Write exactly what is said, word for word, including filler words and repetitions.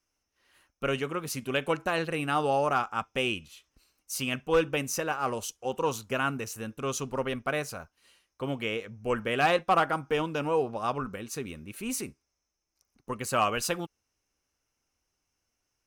Pero yo creo que si tú le cortas el reinado ahora a Page, sin él poder vencer a los otros grandes dentro de su propia empresa, como que volver a él para campeón de nuevo va a volverse bien difícil. Porque se va a ver segundo.